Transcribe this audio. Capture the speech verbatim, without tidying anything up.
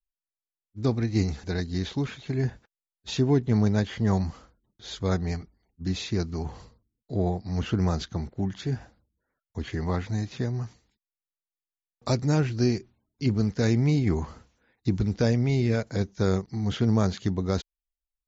Добрый день, дорогие слушатели. Сегодня мы начнем с вами беседу о мусульманском культе. Очень важная тема. Однажды Ибн Таймию, Ибн Таймия – это мусульманский богослов,